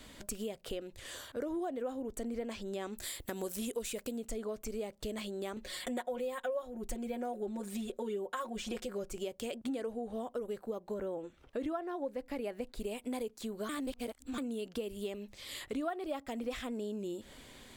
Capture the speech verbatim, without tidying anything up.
giake. Rũhuho nĩ rwahurutanire na hinya na muthii ucio akinyita igoti riake na hinya, na uria rwahurutanire noguo muthii uyu agucirie kigoti giake nginya ruhuho rugikua ngoro. Riũa no gutheka rĩathekire na rĩkiuga manie ngerie. Riũa nĩ rĩakanire hanini